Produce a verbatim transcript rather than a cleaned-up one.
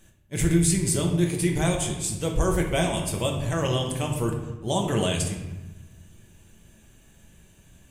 Introducing Zone Nicotine Pouches, the perfect balance of unparalleled comfort, longer lasting,